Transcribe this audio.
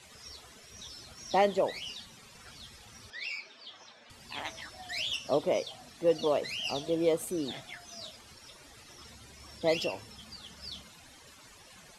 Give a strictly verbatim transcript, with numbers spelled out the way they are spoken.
Banjo. Okay, good boy. I'll give you a C. Banjo.